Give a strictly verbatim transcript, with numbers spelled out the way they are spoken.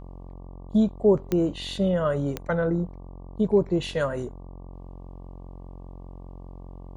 Ki kote chen an ye? Finally, ki kote chen an ye?